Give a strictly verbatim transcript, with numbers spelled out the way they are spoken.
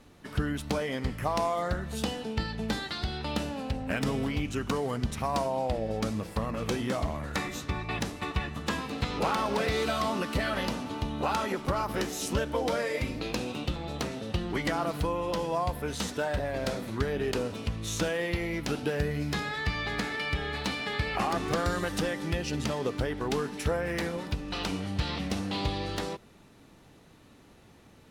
Crew's playing cards, and the weeds are growing tall in the front of the yards. Why wait on the county while your profits slip away? We got a full office staff ready to save the day. Our permit technicians know the paperwork trail.